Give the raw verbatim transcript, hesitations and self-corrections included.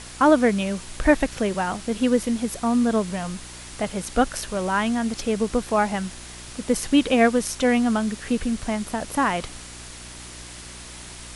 Oliver knew perfectly well that he was in his own little room, that his books were lying on the table before him, that the sweet air was stirring among the creeping plants outside.